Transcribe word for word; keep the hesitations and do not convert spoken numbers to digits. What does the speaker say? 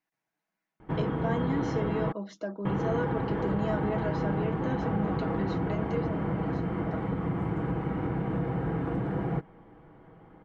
España se vio obstaculizada porque tenía guerras abiertas en múltiples frentes en Semana Santa.